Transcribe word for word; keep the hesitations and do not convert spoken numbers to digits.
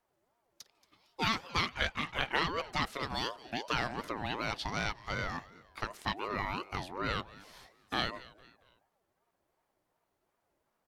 Yeah, yeah, I, I, I would definitely be down with a rematch of that uh, come February as well. Um,